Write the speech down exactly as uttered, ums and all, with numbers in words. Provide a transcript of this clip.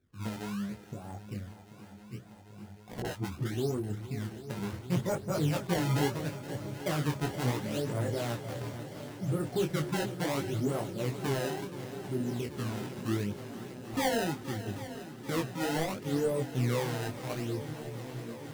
But of course, the pet part as well. That's all. So you're looking at doing cold things. There's a lot else in your audio.